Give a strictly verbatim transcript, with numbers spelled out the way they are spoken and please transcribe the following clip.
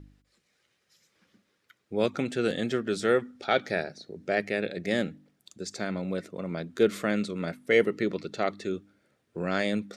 Welcome to the Injured Reserve podcast. We're back at it again. This time I'm with one of my good friends, one of my favorite people to talk to, Ryan